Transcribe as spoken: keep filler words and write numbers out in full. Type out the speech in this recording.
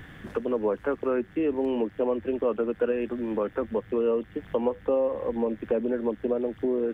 गुरुत्वपूर्ण बैठक रही मुख्यमंत्री अध्यक्षतार बैठक बस समस्त मंत्री कैबिनेट मंत्री मान